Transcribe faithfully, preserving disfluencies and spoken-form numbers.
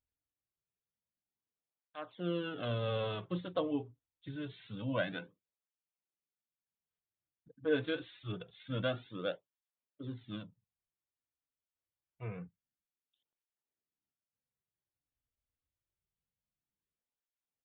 它是呃不是动物，就是食物来的，不是就是死的死的死的，不是食。嗯，